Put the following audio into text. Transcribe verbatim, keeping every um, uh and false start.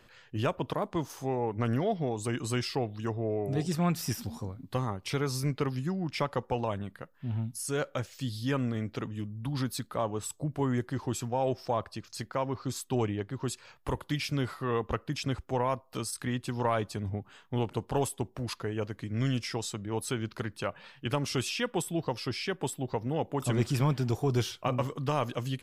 І я потрапив на нього, зайшов в його... В якийсь момент всі слухали. Так, через інтерв'ю Чака Паланіка. Угу. Це офігенне інтерв'ю, дуже цікаве, з купою якихось вау-фактів, цікавих історій, якихось практичних, практичних порад з креатив-райтингу. Ну, тобто просто пушка, і я такий, ну нічого собі, оце відкриття. І там щось ще послухав, щось ще послухав, ну а потім... А в якийсь момент ти доходиш... А, а, да, а в,